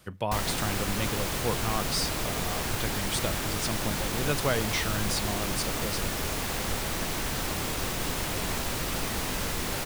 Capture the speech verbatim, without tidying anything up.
your box trying to make it like Fort Knox, uh, protecting your stuff, because at some point, like, that's why insurance and all that stuff goes in.